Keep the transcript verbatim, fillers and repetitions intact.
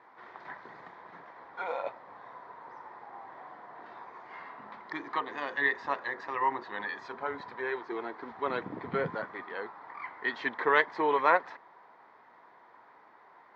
It's got an accelerometer in it. It's supposed to be able to, when I when I convert that video, it should correct all of that.